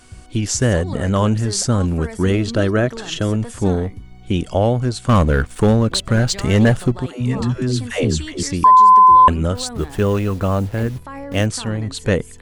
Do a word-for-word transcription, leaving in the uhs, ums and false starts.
He said, and on his Son with rays direct shone full, he all his Father full expressed ineffably into his face received, and thus the filial Godhead answering spake,